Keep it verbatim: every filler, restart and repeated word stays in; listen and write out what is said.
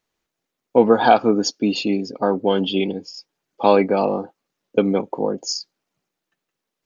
Over half of the species are one genus, Polygala, the milkworts.